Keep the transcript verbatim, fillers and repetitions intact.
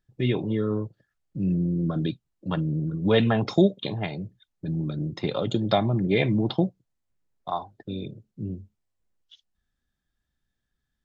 Ví dụ như ừm, mình bị mình mình quên mang thuốc chẳng hạn, mình mình thì ở trung tâm á, mình ghé mình mua thuốc. Ờ thì ừ,